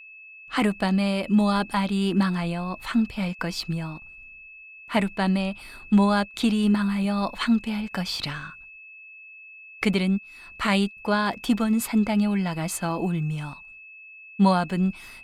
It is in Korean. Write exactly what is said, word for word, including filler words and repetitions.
하룻밤에 모압 알이 망하여 황폐할 것이며 하룻밤에 모압 길이 망하여 황폐할 것이라. 그들은 바잇과 디본 산당에 올라가서 울며 모압은